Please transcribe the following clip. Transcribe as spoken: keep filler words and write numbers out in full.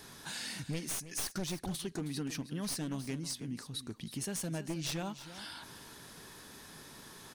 Mais ce que j'ai construit comme vision du champignon, c'est un organisme microscopique. Et ça, ça m'a déjà